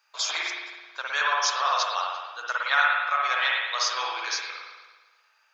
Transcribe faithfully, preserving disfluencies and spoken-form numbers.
Swift també va observar l'esclat, determinant ràpidament la seva ubicació.